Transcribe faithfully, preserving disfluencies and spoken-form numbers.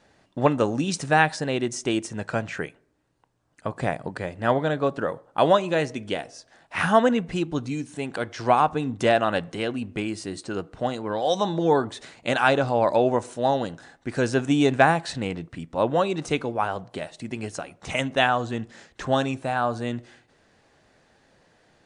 One of the least vaccinated states in the country. Okay, okay. Now we're going to go through. I want you guys to guess. How many people do you think are dropping dead on a daily basis to the point where all the morgues in Idaho are overflowing because of the unvaccinated people? I want you to take a wild guess. Do you think it's like ten thousand, twenty thousand?